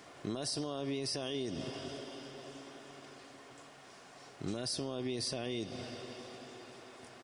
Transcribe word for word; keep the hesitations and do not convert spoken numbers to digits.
ما اسم أبي سعيد؟ ما اسم أبي سعيد؟